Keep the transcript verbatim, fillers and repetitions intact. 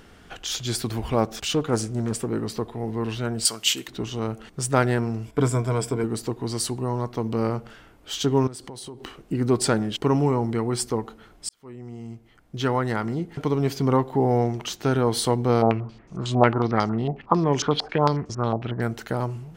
trzydziestu dwóch lat. Przy okazji Dni Miasta Białegostoku wyróżniani są ci, którzy zdaniem prezydenta Miasta Białegostoku zasługują na to, by w szczególny sposób ich docenić. Promują Białystok swoimi działaniami. Podobnie w tym roku cztery osoby z nagrodami. Anna Olszewska, znana dyrygentka,